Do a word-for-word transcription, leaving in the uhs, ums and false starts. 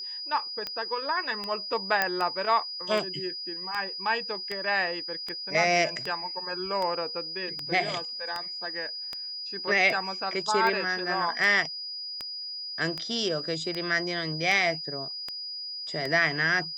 No, questa collana è molto bella, però voglio Eh, dirti, mai, mai toccherei perché sennò eh, diventiamo come loro, ti ho detto, io la eh, speranza che ci que- possiamo che ci salvare ce rimandano, l'ho. eh, anch'io, che ci rimandino indietro. Cioè, dai, un attimo.